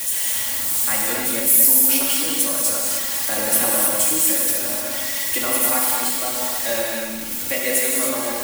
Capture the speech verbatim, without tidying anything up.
Ein irgendwie historischer Schritt so, also äh, das hat auch Naturfilmfilme. Genauso frage ich mich immer, ähm, wenn jetzt irgendwann mal